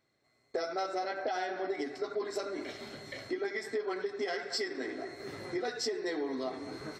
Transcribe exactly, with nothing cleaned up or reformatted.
त्यांना जरा टायर मध्ये घेतलं पोलिसांनी की लगेच ते म्हणले ती आहे चेन्नईला, तिला चेन्नई वळून